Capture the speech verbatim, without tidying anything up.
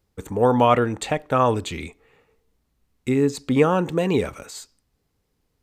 with more modern technology is beyond many of us.